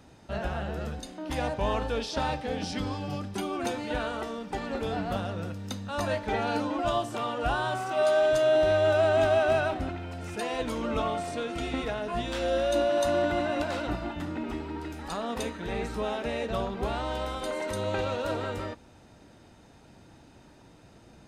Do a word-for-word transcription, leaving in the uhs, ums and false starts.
Qui apporte chaque jour tout le bien, tout le mal, avec elle où l'on s'enlace, celle où l'on se dit adieu, avec les soirées d'angoisse.